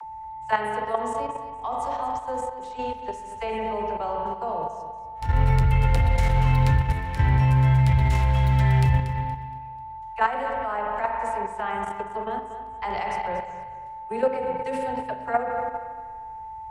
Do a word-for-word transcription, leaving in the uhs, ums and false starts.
Sanskadonsis also helps us achieve the Sustainable Development Goals. Guided by practicing science diplomats and experts, we look at different approaches